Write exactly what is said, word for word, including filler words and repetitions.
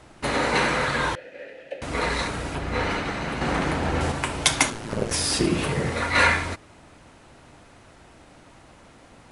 Let's see here.